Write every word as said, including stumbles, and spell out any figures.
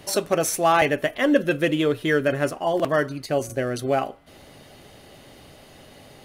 Also put a slide at the end of the video here that has all of our details there as well.